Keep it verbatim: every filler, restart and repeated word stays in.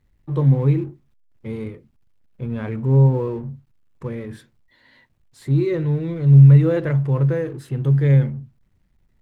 automóvil eh, en algo, pues sí, en un, en un medio de transporte, siento que